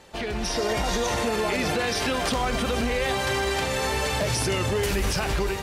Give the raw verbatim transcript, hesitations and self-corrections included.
Is there still time for them here? Exeter really tackled it.